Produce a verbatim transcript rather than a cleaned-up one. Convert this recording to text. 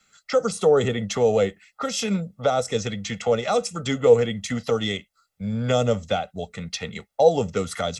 Trevor Story hitting two oh eight, Christian Vasquez hitting two twenty, Alex Verdugo hitting two thirty-eight. None of that will continue. All of those guys